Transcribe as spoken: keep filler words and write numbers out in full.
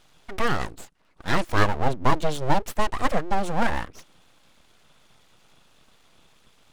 Birds. I thought it was Budge's lips that uttered those words.